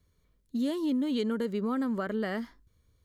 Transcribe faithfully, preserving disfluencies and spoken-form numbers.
ஏன் இன்னும் என்னோட விமானம் வரல?